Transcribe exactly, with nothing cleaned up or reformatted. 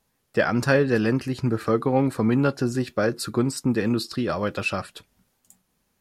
Der Anteil der ländlichen Bevölkerung verminderte sich bald zugunsten der Industriearbeiterschaft.